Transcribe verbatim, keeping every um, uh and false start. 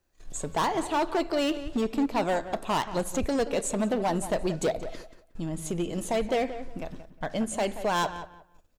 So that is how quickly you can cover a pot. Let's take a look at some of the ones that we did. You want to see the inside there? We got our inside flap,